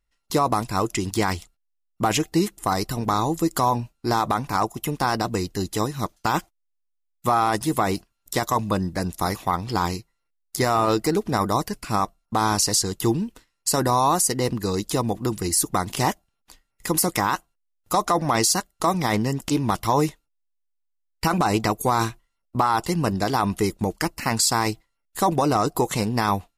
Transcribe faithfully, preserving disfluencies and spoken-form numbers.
cho bản thảo truyện dài. Bà rất tiếc phải thông báo với con là bản thảo của chúng ta đã bị từ chối hợp tác. Và như vậy, cha con mình đành phải hoãn lại. Chờ cái lúc nào đó thích hợp, bà sẽ sửa chúng, sau đó sẽ đem gửi cho một đơn vị xuất bản khác. Không sao cả, có công mài sắt, có ngày nên kim mà thôi. Tháng bảy đã qua, bà thấy mình đã làm việc một cách hăng say, không bỏ lỡ cuộc hẹn nào